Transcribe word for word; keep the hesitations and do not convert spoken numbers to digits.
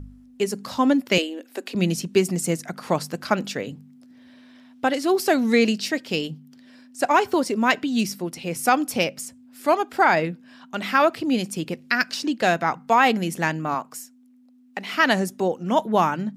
is a common theme for community businesses across the country. But it's also really tricky. So I thought it might be useful to hear some tips from a pro on how a community can actually go about buying these landmarks. And Hannah has bought not one,